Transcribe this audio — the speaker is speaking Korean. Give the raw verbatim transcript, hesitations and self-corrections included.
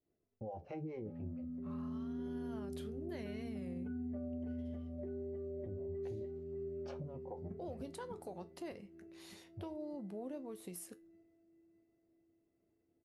어, 세 개의 빅맨. 아, 좋네. 어, 괜찮을 것 같아. 어, 괜찮을 것 같아. 또 뭘 해볼 수 있을까?